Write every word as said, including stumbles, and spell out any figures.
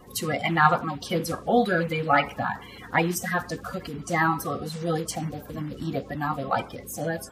to it. And now that my kids are older, they like that. I used to have to cook it down so it was really tender for them to eat it, but now they like it. So that's